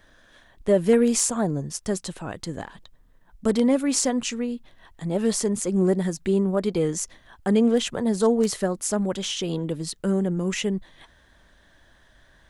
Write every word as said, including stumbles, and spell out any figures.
Their very silence testified to that. But in every century, and ever since England has been what it is, an Englishman has always felt somewhat ashamed of his own emotion